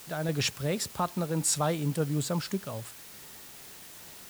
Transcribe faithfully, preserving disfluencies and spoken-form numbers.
mit einer Gesprächspartnerin zwei Interviews am Stück auf.